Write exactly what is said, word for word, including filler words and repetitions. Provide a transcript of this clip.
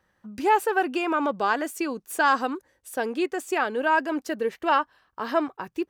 अभ्यासवर्गे मम बालस्य उत्साहं, सङ्गीतस्य अनुरागं च दृष्ट्वा अहम् अतिप्रसन्नः।